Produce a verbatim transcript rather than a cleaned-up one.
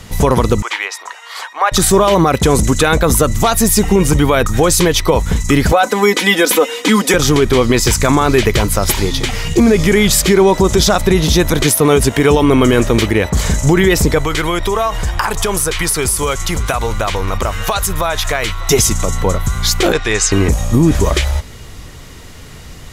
форварда «Буревестника». В матче с Уралом Артем Сбутянков за двадцать секунд забивает восемь очков, перехватывает лидерство и удерживает его вместе с командой до конца встречи. Именно героический рывок латыша в третьей четверти становится переломным моментом в игре. «Буревестник» обыгрывает Урал, Артем записывает свой актив дабл-дабл, набрав двадцать два очка и десять подборов. Что это, если не good work?